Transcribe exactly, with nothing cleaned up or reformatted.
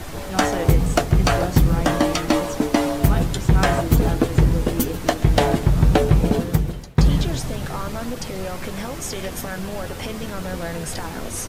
And also, it's it's less writing. It's much precise and stuff as it would be if you had. Teachers think online material can help students learn more depending on their learning styles.